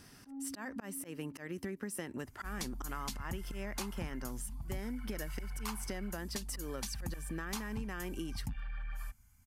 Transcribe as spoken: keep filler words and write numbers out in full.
Start by saving thirty-three percent with Prime on all body care and candles. Then get a fifteen stem bunch of tulips for just nine ninety-nine each.